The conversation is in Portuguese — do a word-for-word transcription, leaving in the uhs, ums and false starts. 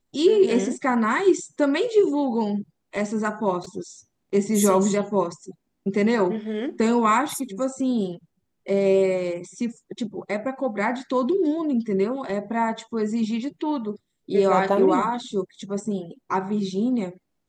E esses Uhum. canais também divulgam essas apostas, esses Sim, jogos de sim. aposta, entendeu? Uhum. Então eu acho que, tipo Sim. assim, é, se, tipo, é pra cobrar de todo mundo, entendeu? É pra, tipo, exigir de tudo. E eu, a- eu Exatamente. acho que, tipo assim, a Virgínia.